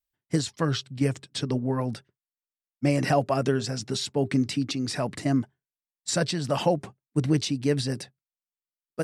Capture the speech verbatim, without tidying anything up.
his first gift to the world. May it help others as the spoken teachings helped him. Such is the hope with which he gives it.